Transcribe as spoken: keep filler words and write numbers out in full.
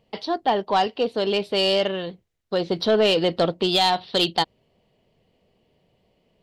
Hecho tal cual que suele ser pues hecho de, de tortilla frita.